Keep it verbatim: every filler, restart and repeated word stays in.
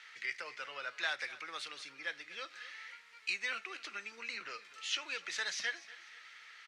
que el Estado te roba la plata, que el problema son los inmigrantes, que yo, y de los nuestros no hay ningún libro. Yo voy a empezar a hacer